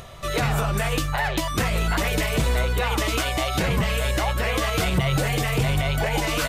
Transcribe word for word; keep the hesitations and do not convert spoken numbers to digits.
Hands up, Nate. Hey, Nate, Nate, Nate, Nate, Nate, Nate, Nate, Nate, Nate, Nate, Nate, Nate, Nate, Nate, Nate, Nate,